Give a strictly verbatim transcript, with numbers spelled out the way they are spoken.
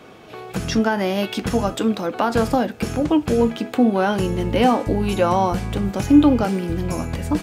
중간에 기포가 좀 덜 빠져서 이렇게 뽀글뽀글 기포 모양이 있는데요. 오히려 좀 더 생동감이 있는 것 같아서